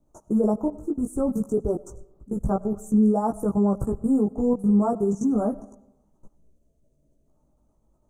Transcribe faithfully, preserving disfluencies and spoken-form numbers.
et à la contribution du Québec. Des travaux similaires seront entrepris au cours du mois de juin